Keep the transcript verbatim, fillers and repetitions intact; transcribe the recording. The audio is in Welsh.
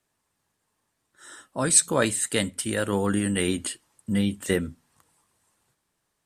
Oes gwaith gen ti ar ôl i wneud neu ddim?